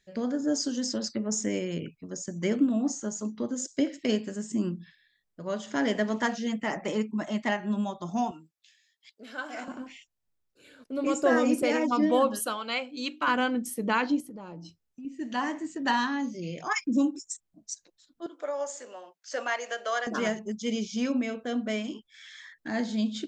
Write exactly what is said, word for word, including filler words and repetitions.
Todas as sugestões que você que você deu, nossa, são todas perfeitas, assim, igual eu te falei, dá vontade de entrar de entrar no motorhome No e motorhome sair seria uma boa viajando. opção, né, ir parando de cidade em cidade. Em cidade em cidade. Olha, vamos para um futuro próximo. Seu marido adora Tá. dia dirigir, o meu também, a gente